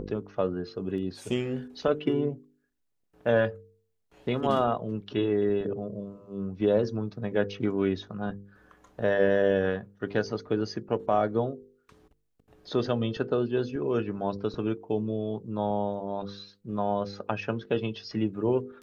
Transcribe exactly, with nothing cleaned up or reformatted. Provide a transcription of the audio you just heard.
tem o que fazer sobre isso. Sim. Só que é, tem uma, um, que, um, um viés muito negativo isso, né? É, porque essas coisas se propagam socialmente até os dias de hoje. Mostra sobre como nós, nós achamos que a gente se livrou